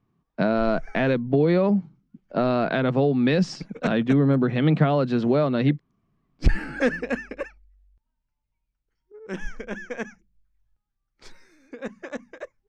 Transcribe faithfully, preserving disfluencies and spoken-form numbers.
uh, Adebayo uh, out of Ole Miss. I do remember him in college as well. Now he.